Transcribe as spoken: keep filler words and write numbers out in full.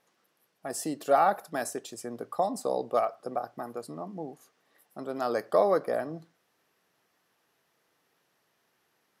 I see dragged messages in the console, but the Backman does not move. And when I let go again,